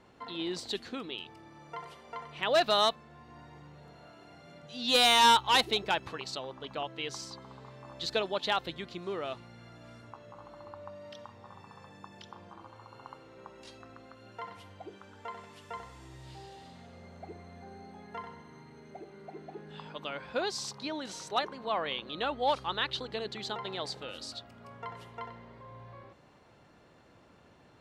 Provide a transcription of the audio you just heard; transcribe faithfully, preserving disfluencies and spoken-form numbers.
is Takumi. However, yeah, I think I pretty solidly got this. Just gotta watch out for Yukimura. Although her skill is slightly worrying. You know what? I'm actually gonna do something else first.